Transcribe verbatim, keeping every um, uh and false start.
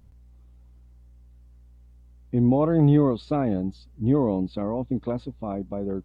In modern neuroscience, neurons are often classified by their